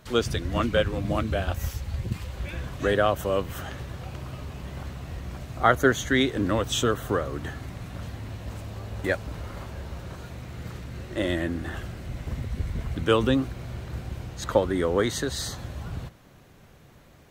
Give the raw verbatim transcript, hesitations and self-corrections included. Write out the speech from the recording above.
listing, one bedroom, one bath, right off of Arthur Street and North Surf Road. Yep. And the building is called the Oasis.